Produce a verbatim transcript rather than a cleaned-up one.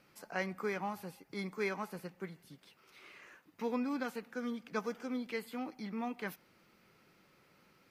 à une cohérence et une cohérence à cette politique. Pour nous, dans, cette dans votre communication, il manque un